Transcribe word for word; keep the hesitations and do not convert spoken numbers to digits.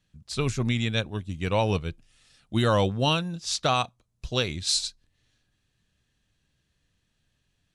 social media network. You get all of it. We are a one-stop place